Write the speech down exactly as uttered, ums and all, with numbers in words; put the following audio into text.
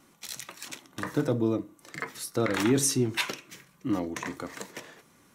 Вот это было в старой версии наушников.